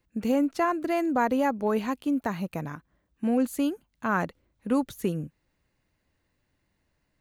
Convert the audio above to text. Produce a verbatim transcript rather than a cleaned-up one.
ᱫᱷᱮᱱᱪᱟᱸᱫᱽ ᱨᱮᱱ ᱵᱟᱨᱭᱟ ᱵᱚᱭᱦᱟ ᱠᱤᱱ ᱛᱟᱦᱮᱸᱠᱟᱱᱟ, ᱢᱩᱞ ᱥᱤᱝ ᱟᱨ ᱨᱩᱯ ᱥᱤᱝ ᱾